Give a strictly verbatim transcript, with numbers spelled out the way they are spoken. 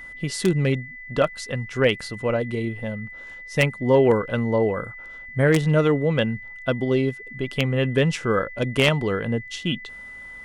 He soon made ducks and drakes of what I gave him, sank lower and lower, marries another woman, I believe, became an adventurer, a gambler, and a cheat.